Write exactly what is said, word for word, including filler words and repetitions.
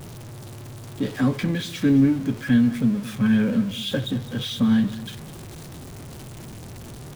The alchemist removed the pan from the fire and set it aside.